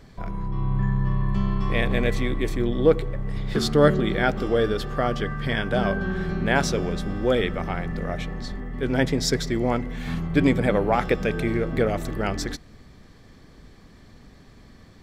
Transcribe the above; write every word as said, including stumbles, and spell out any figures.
And, and if you if you look historically at the way this project panned out, NASA was way behind the Russians. In nineteen sixty-one, didn't even have a rocket that could get off the ground.